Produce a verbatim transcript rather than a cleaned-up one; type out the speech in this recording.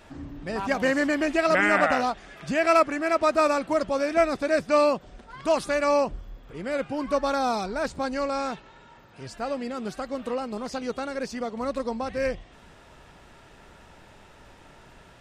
Me decía, bien, bien, bien, llega la primera patada. Llega la primera patada al cuerpo de Irán Cerezo. dos cero. Primer punto para la española. Está dominando, está controlando. No ha salido tan agresiva como en otro combate.